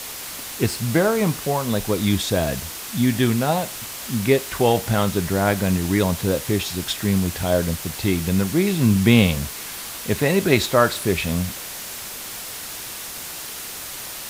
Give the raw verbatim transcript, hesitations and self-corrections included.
It's very important, like what you said. You do not get twelve pounds of drag on your reel until that fish is extremely tired and fatigued. And the reason being, if anybody starts fishing,